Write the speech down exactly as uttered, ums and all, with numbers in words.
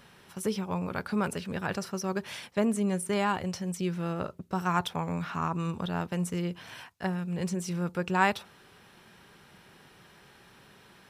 Versicherungen oder kümmern sich um ihre Altersvorsorge, wenn sie eine sehr intensive Beratung haben oder wenn sie ähm, eine intensive Begleitung